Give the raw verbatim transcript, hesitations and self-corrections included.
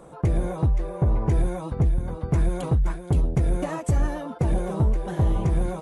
Girl, girl, girl, girl, girl, that time, girl.